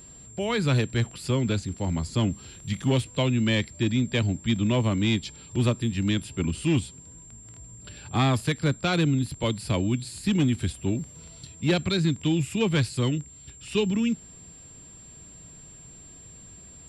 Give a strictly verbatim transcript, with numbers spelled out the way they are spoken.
Após a repercussão dessa informação de que o Hospital Unimed teria interrompido novamente os atendimentos pelo SUS, a secretária municipal de saúde se manifestou e apresentou sua versão sobre o